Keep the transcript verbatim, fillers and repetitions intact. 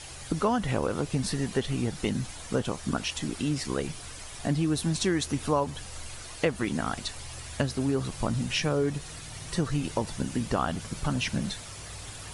The god, however, considered that he had been let off much too easily, and he was mysteriously flogged every night, as the wheals upon him showed, till he ultimately died of the punishment.